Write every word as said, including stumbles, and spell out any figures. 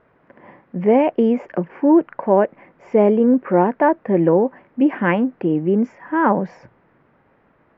There is a food court selling Prata Telur behind Devin's house.